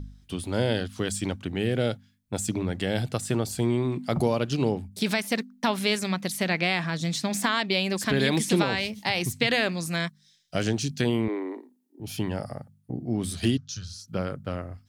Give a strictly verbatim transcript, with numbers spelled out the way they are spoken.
né? Foi assim na Primeira, na Segunda Guerra, tá sendo assim agora de novo. Que vai ser talvez uma Terceira Guerra, a gente não sabe ainda o esperemos caminho que isso que vai… É, esperamos, né? A gente tem, enfim, a, os hits da, da,